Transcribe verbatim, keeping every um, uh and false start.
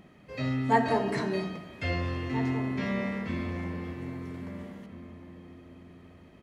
Let them come in.